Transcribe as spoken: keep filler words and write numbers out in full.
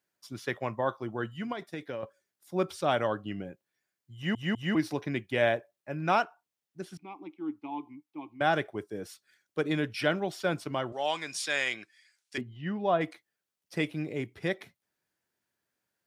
to Saquon Barkley, where you might take a flip side argument. You you you is looking to get, and not this is not like you're a dog dogmatic with this, but in a general sense, am I wrong in saying that you like taking a pick